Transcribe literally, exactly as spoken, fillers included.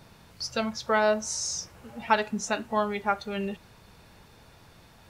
STEM Express had a consent form you'd have to in